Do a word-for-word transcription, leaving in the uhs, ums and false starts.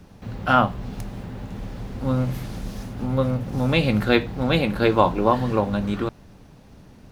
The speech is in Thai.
อ้าวมึงมึงมึงไม่เห็นเคยมึงไม่เห็นเคยบอกหรือว่ามึงลงอันนี้ด้วย